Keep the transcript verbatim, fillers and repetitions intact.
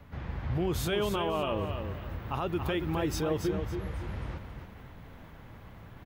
Museo Naval. I had to take my selfie.